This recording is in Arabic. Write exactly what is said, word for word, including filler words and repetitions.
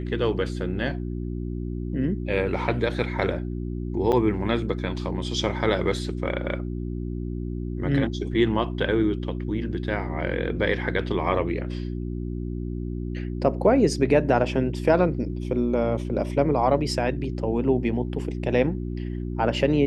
كده وبستناه امم آه لحد آخر حلقة. وهو بالمناسبة كان خمستاشر حلقة بس، فما امم كانش فيه المط قوي والتطويل بتاع آه، باقي الحاجات العربي يعني. طب كويس بجد، علشان فعلا في ال- في الافلام العربي ساعات بيطولوا وبيمطوا في الكلام علشان